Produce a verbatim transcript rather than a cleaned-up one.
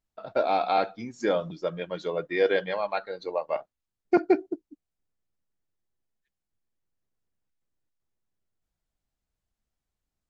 há, há quinze anos, a mesma geladeira e a mesma máquina de lavar.